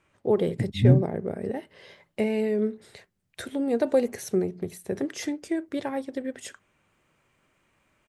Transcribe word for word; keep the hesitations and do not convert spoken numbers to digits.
Oraya Hı hı. kaçıyorlar böyle. Emm, Tulum ya da Bali kısmına gitmek istedim. Çünkü bir ay ya da bir buçuk